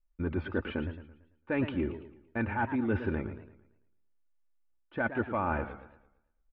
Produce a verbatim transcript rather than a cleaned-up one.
in the description. Thank you, and happy listening. Chapter five.